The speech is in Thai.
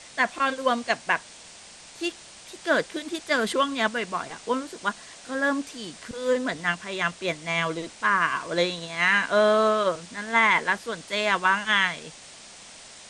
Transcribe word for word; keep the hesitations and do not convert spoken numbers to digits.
แต่พอรวมกับแบบที่ที่เกิดขึ้นที่เจอช่วงเนี้ยบ่อยๆอ่ะอ้วนรู้สึกว่าก็เริ่มถี่ขึ้นเหมือนนางพยายามเปลี่ยนแนวหรือเปล่าอะไรอย่างเงี้ยเออนั่นแหละแล้วส่วนเจ๊อะว่าไง